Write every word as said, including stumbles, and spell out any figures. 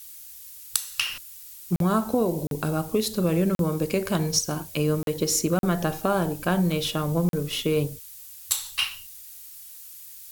Omwaka ogu abakristo bariyo nibombeka ekanisa eyombekyeseibwe amatafaari kandi neshangwa omuri Bushenyi.